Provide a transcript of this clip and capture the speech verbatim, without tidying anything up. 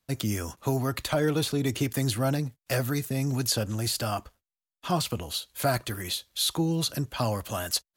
Like you, who work tirelessly to keep things running, everything would suddenly stop. Hospitals, factories, schools, and power plants,